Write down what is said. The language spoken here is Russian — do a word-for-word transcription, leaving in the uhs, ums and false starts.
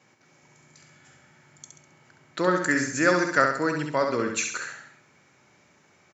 только сделай какой не подольчик